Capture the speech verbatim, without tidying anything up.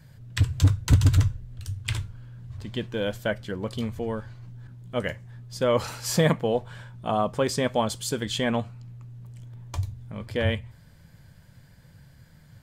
to get the effect you're looking for. Okay, so sample, uh, play sample on a specific channel. Okay.